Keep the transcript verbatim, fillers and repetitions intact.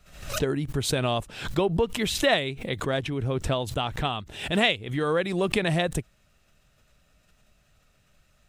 thirty percent off. Go book your stay at graduate hotels dot com. And hey, if you're already looking ahead to